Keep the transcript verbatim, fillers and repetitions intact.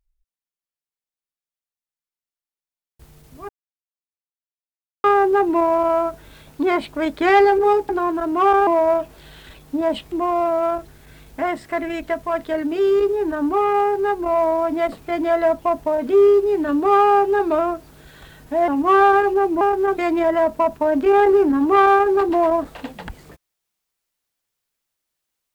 Nici chele mult non amor, nici mo, escarvite pokelmini, namo, namo, nici penele popodini, namo, namo, namo, namo, penele popodini, namo, namo.